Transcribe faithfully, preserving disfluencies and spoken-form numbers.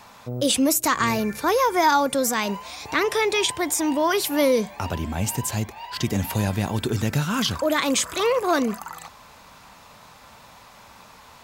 Ich müsste ein Feuerwehrauto sein. Dann könnte ich spritzen, wo ich will. Aber die meiste Zeit steht ein Feuerwehrauto in der Garage. Oder ein Springbrunnen.